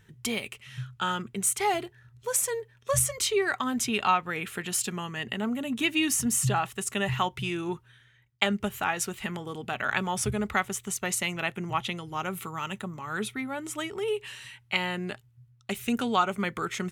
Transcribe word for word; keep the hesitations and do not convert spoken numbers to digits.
a dick. Um, instead, listen, listen to your Auntie Aubrey for just a moment, and I'm going to give you some stuff that's going to help you empathize with him a little better. I'm also going to preface this by saying that I've been watching a lot of Veronica Mars reruns lately, and I think a lot of my Bertram